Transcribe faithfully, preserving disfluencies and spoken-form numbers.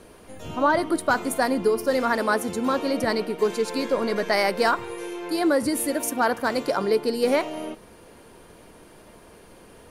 हमारे कुछ पाकिस्तानी दोस्तों ने वहाँ नमाज जुम्मा के लिए जाने की कोशिश की तो उन्हें बताया गया कि ये मस्जिद सिर्फ सफारत खाने के अमले के लिए है।